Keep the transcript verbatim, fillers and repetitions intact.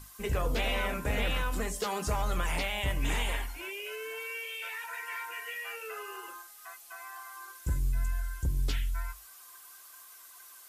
They go bam, bam, Flintstones all in my hand, man.